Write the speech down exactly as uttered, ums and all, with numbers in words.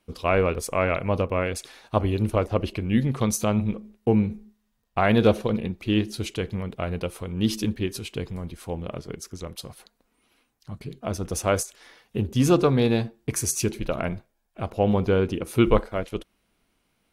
drei, weil das a ja immer dabei ist. Aber jedenfalls habe ich genügend Konstanten, um eine davon in P zu stecken und eine davon nicht in P zu stecken und die Formel also insgesamt zu erfüllen. Okay, also das heißt, in dieser Domäne existiert wieder ein R-Braun-Modell, die Erfüllbarkeit wird